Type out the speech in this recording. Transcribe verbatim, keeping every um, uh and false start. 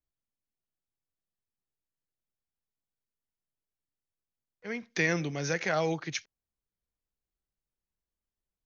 Eu entendo, mas é que é algo que, tipo,